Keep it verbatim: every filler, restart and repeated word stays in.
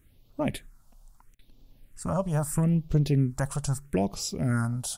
Right. So I hope you have fun printing decorative blocks, and